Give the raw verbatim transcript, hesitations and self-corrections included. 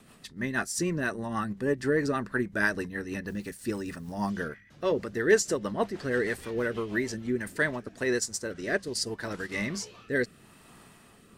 It may not seem that long, but it drags on pretty badly near the end to make it feel even longer. Oh, but there is still the multiplayer if for whatever reason you and a friend want to play this instead of the actual Soul Calibur games. There's